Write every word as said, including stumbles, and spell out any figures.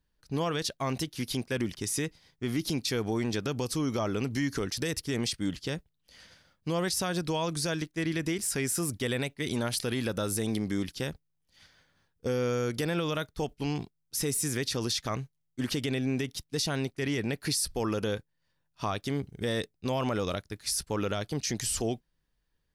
Norveç antik Vikingler ülkesi ve Viking çağı boyunca da Batı uygarlığını büyük ölçüde etkilemiş bir ülke. Norveç sadece doğal güzellikleriyle değil, sayısız gelenek ve inançlarıyla da zengin bir ülke. Ee, genel olarak toplum sessiz ve çalışkan. Ülke genelinde kitle şenlikleri yerine kış sporları hakim ve normal olarak da kış sporları hakim çünkü soğuk